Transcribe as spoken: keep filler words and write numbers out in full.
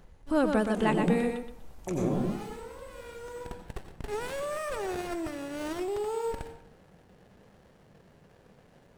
Poor brother Blackbird.